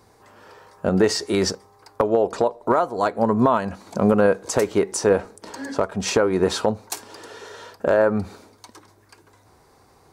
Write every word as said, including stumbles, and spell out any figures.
And this is a wall clock, rather like one of mine. I'm going to take it to, so I can show you this one. Um,